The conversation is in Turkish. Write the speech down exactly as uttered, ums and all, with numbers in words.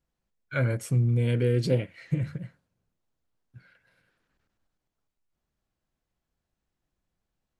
Evet, N B C.